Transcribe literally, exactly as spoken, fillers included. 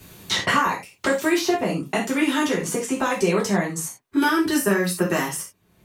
Pack for free shipping and three hundred sixty-five day returns. Mom deserves the best.